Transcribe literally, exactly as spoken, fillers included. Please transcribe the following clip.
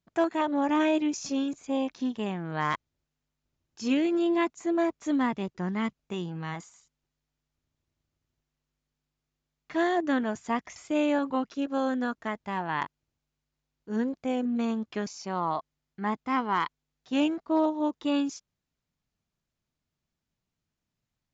トがもらえる申請期限はじゅうにがつ末までとなっています。カードの作成をご希望の方は、運転免許証または健康保険証